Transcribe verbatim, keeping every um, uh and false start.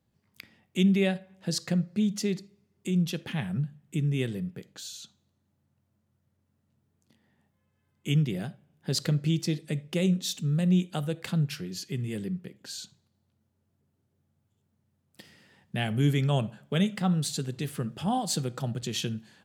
India has competed in Japan in the Olympics. India has competed against many other countries in the Olympics. Now, moving on, when it comes to the different parts of a competition,